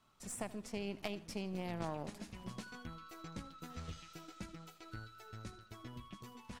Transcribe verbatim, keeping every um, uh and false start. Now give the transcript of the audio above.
to seventeen, eighteen year old.